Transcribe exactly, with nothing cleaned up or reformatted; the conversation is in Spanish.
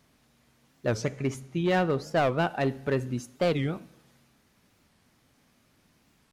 La sacristía adosada al presbiterio.